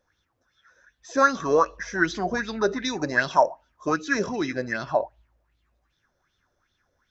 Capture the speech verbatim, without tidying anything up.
三合是宋徽宗的第六个年号和最后一个年号。